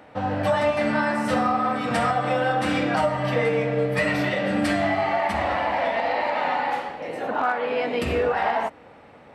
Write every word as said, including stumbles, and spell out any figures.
It's a party in the U S